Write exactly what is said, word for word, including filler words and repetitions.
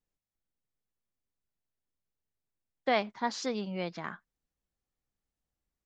对，他是音乐家。